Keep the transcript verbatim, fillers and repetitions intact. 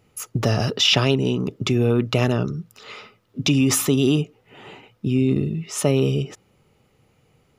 the shining duodenum. Do you see? You say